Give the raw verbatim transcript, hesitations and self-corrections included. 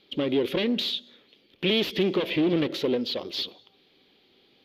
My dear friends, please think of human excellence also.